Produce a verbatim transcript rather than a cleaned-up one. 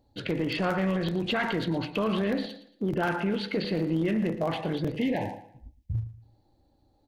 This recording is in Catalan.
els que deixaven les butxaques mostoses i dàtils que servien de postres de fira.